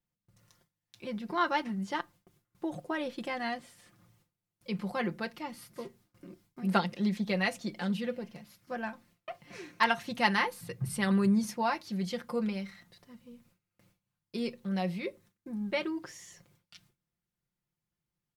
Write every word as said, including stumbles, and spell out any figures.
Et du coup, on va parler de déjà pourquoi les filles canasses. Et pourquoi le podcast. Oh. Oui. Enfin, les filles canasses qui induit le podcast. Voilà. Alors, filles canasses, c'est un mot niçois qui veut dire commère. Tout à fait. Et on a vu Bellux.